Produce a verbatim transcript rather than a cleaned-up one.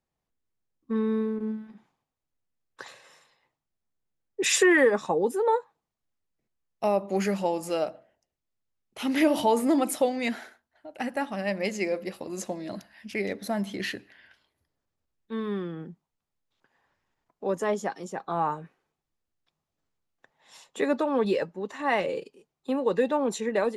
嗯，是猴子吗？呃，不是猴子，它没有猴子那么聪明，哎，但好像也没几个比猴子聪明了，这个也不算提示。嗯，我再想一想啊，这个动物也不太，因为我对动物其实了解